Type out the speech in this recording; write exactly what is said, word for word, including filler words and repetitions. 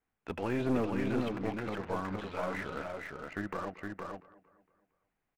The blazon of the municipal coat of arms of Asher, three barrel, three barrel.